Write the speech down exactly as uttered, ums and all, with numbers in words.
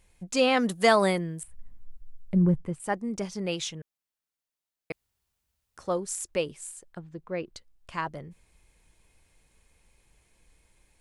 Damned villains! And with the sudden detonation, close space of the great cabin.